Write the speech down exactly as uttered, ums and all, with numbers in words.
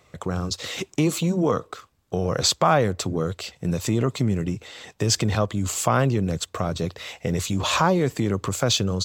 backgrounds. If you work or aspire to work in the theater community, this can help you find your next project. And if you hire theater professionals,